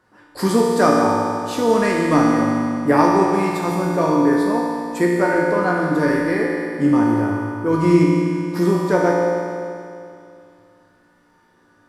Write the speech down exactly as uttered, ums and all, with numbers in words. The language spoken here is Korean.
구속자가 시온에 임하며 야곱의 자손 가운데서 궤가를 떠나는 자에게 임하리라. 여기 구속자가